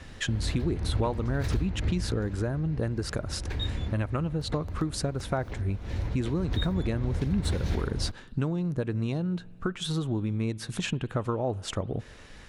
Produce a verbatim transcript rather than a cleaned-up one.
he waits while the merits of each piece are examined and discussed, and if none of his stock proves satisfactory, he is willing to come again with a new set of words, knowing that in the end, purchases will be made sufficient to cover all his trouble.